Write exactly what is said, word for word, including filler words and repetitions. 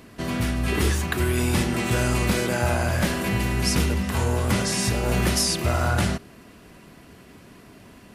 With green velvet eyes and a porcelain smile.